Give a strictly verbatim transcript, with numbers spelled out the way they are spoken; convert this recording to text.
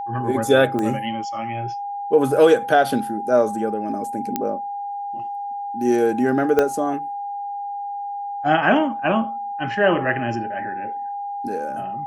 remember exactly what the, what the name of the song is. What was? The, oh yeah, Passion Fruit. That was the other one I was thinking about. Yeah, do you remember that song? Uh, I don't. I don't. I'm sure I would recognize it if I heard it. Yeah. Um,